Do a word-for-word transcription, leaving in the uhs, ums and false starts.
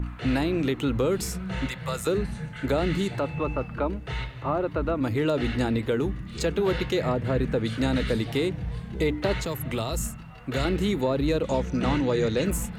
nine little birds, the puzzle, Gandhi ತತ್ವ ತತ್ಕಂ, ಭಾರತದ ಮಹಿಳಾ ವಿಜ್ಞಾನಿಗಳು, ಚಟುವಟಿಕೆ ಆಧಾರಿತ ವಿಜ್ಞಾನ ಕಲಿಕೆ, A touch of glass, Gandhi warrior of non violence,